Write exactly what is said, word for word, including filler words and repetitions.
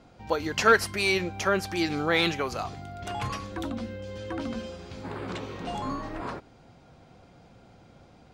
but your turret speed, turn speed, and range goes up.